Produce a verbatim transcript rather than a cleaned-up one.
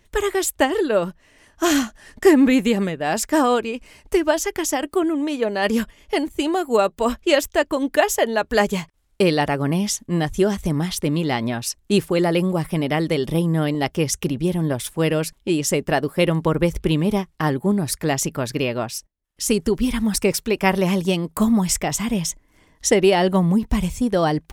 para gastarlo. ¡Ah, qué envidia me das, Kaori! Te vas a casar con un millonario, encima guapo y hasta con casa en la playa. El aragonés nació hace más de mil años y fue la lengua general del reino en la que escribieron los fueros y se tradujeron por vez primera algunos clásicos griegos. Si tuviéramos que explicarle a alguien cómo es Casares, sería algo muy parecido al